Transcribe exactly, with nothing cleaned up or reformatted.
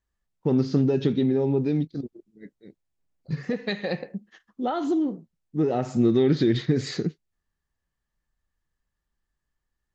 Konusunda çok emin olmadığım için bıraktım. Lazım aslında, doğru söylüyorsun.